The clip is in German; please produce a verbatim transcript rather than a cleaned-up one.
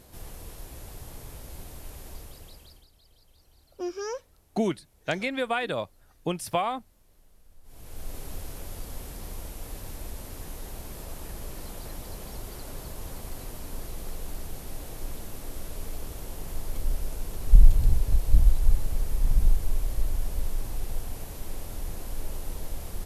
Mhm. Gut, dann gehen wir weiter. Und zwar...